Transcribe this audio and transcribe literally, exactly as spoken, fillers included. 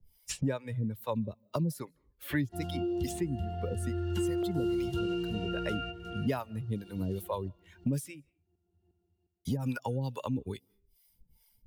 ꯌꯥꯝꯅ ꯍꯦꯟꯅ ꯐꯝꯕ ꯑꯃꯁꯨꯡ ꯐ꯭ꯔꯤꯖꯇꯒꯤ ꯏꯁꯤꯡ ꯌꯨꯕ ꯑꯁꯤ ꯁꯦꯝꯖꯤꯜꯂꯒꯅꯤ ꯍꯥꯏꯅ ꯈꯟꯕꯗ ꯑꯩ ꯌꯥꯝꯅ ꯍꯦꯟꯅ ꯅꯨꯡꯉꯥꯏꯕ ꯐꯥꯎꯏ꯫ ꯃꯁꯤ ꯌꯥꯝꯅ ꯑꯋꯥꯕ ꯑꯃ ꯑꯣꯏ꯫